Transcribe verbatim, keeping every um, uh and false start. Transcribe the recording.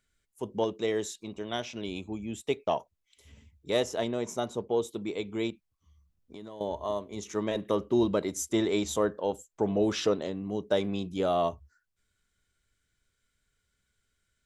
football players internationally who use TikTok. Yes, I know it's not supposed to be a great, you know, um, instrumental tool, but it's still a sort of promotion and multimedia